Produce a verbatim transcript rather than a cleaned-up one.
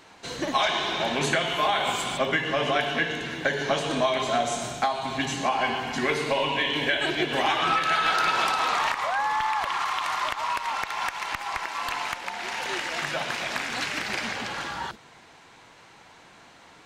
I almost got fired because I picked a customer's ass after he tried to assault me and he tried.